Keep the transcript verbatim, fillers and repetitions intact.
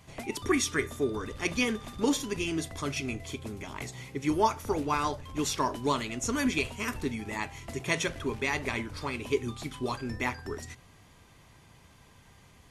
It's pretty straightforward. Again, most of the game is punching and kicking guys. If you walk for a while, you'll start running, and sometimes you have to do that to catch up to a bad guy you're trying to hit who keeps walking backwards.